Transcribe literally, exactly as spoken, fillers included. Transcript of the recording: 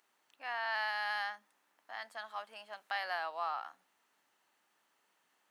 แกแฟนฉันเขาทิ้งฉันไปแล้วอ่ะ